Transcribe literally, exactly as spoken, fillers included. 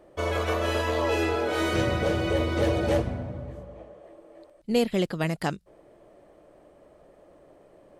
நேயர்களுக்கு வணக்கம்.